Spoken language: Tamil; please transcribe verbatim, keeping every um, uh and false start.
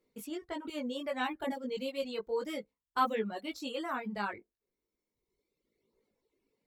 கடைசியில் தன்னுடைய நீண்ட நாள் கனவு நிறைவேறிய போது அவள் மகிழ்ச்சியில் ஆழ்ந்தாள்.